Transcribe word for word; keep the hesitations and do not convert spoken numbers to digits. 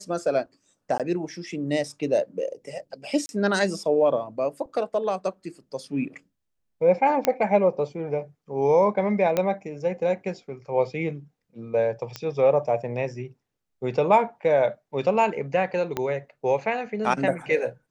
مثلا تعبير وشوش الناس كده، بحس ان انا عايز اصورها، بفكر اطلع طاقتي في التصوير. هي فعلا فكرة حلوة التصوير ده، وهو كمان بيعلمك ازاي تركز في التفاصيل التفاصيل الصغيرة بتاعت الناس دي، ويطلعك ويطلع الإبداع كده اللي جواك. وهو فعلا في ناس بتعمل عندك كده.